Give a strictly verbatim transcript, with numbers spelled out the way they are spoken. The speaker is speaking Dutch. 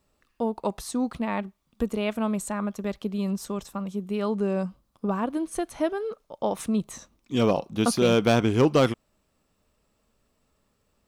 ook op zoek naar bedrijven om mee samen te werken die een soort van gedeelde waardenset hebben, of niet? Jawel, dus okay. uh, wij hebben heel duidelijk